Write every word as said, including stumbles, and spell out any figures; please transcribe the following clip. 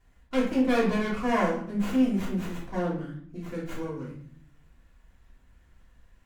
"I think I'd better call and see Missus Palmer," he said slowly.